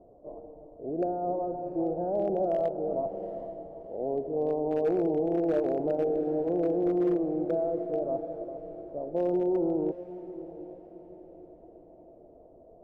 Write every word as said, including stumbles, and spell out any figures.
إلى ربها ناظرة وجوه يومئذ باسرة تظن